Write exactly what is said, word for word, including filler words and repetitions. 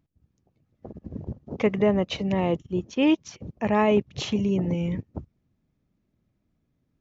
Когда начинают лететь раи пчелиные.